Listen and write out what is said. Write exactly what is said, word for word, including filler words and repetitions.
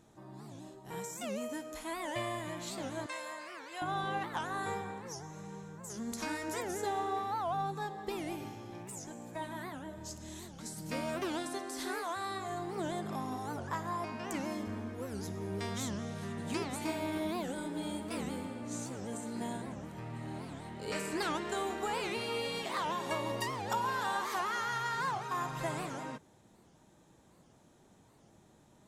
I see the passion in your eyes. Sometimes it's all a big surprise, 'cause there was a time when all I did was wish you'd tell me this is love. It's not the way I hoped or how I planned.